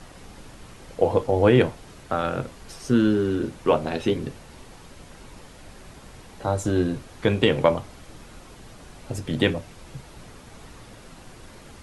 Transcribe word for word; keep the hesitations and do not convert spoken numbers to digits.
我会我会有，呃，是软的还是硬的？它是跟电有关吗？它是笔电吗？